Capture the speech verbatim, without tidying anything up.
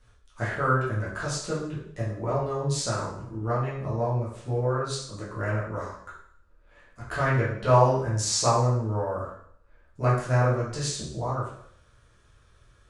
I heard an accustomed and well-known sound running along the floors of the granite rock, a kind of dull and solemn roar, like that of a distant waterfall.